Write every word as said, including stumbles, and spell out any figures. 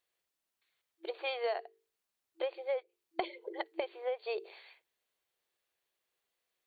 Precisa. Precisa. Precisa de.